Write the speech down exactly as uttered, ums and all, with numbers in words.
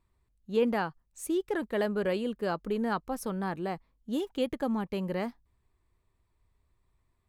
ஏன்டா சீக்கிரம் கிளம்பு ரயில்க்கு அப்படின்னு அப்பா சொன்னார்ல, ஏன் கேட்டுக்க மாட்டேங்கற?